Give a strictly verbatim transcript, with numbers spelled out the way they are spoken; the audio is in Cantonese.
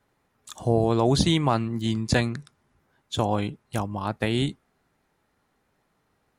何老師問現正在油麻地